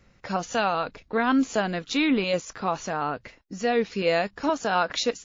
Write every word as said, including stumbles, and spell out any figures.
Cossack, grandson of Julius Cossack, Zofia Cossack,